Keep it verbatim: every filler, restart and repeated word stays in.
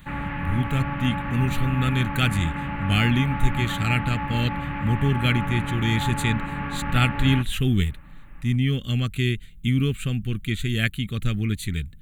ভূতাত্ত্বিক অনুসন্ধানের কাজে বার্লিন থেকে সারাটা পথ মোটর গাড়িতে চড়ে এসেছেন স্টার্টিল সৌয়ের। তিনিও আমাকে ইউরোপ সম্পর্কে সেই একই কথা বলেছিলেন।